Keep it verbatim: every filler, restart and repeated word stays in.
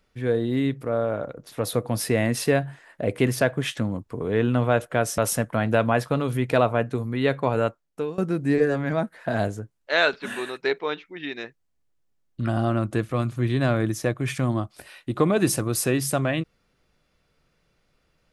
aí para para sua consciência é que ele se acostuma, pô. Ele não vai ficar assim pra sempre, não. Ainda mais quando vi que ela vai dormir e acordar todo dia na mesma casa. É, tipo, não tem pra onde fugir, né? Não, não tem pra onde fugir, não. Ele se acostuma. E como eu disse, vocês também